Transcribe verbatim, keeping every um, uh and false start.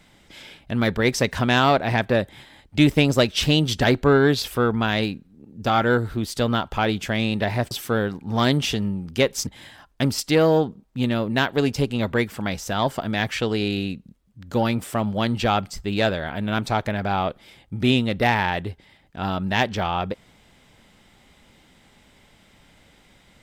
And my breaks, I come out, I have to do things like change diapers for my daughter who's still not potty trained. I have to for lunch and get, I'm still, you know, not really taking a break for myself. I'm actually going from one job to the other. And I'm talking about being a dad, um, that job.